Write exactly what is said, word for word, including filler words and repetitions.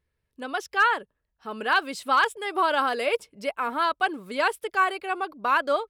नमस्कार! हमरा विश्वास नहि भऽ रहल अछि जे अहाँ अपन व्यस्त कार्यक्रमक बादो